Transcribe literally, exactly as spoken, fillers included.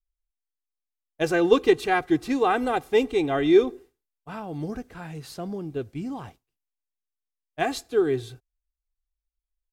As I look at chapter two, I'm not thinking, are you? Wow, Mordecai is someone to be like. Esther is